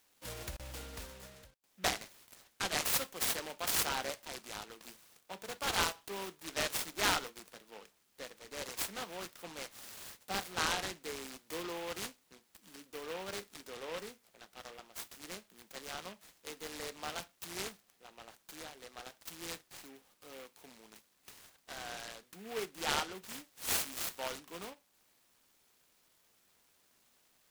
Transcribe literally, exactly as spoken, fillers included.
Bene, adesso possiamo passare ai dialoghi. Ho preparato diversi dialoghi per voi, per vedere insieme a voi come parlare dei dolori, il dolore, i dolori, è una parola maschile in italiano, e delle malattie, la malattia, le malattie più eh, comuni. Eh, due dialoghi si svolgono